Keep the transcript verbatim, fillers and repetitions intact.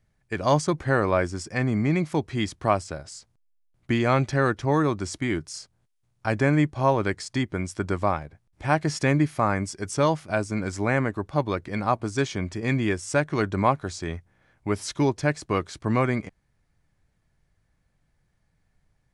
It also paralyzes any meaningful peace process. Beyond territorial disputes, identity politics deepens the divide. Pakistan defines itself as an Islamic republic in opposition to India's secular democracy, with school textbooks promoting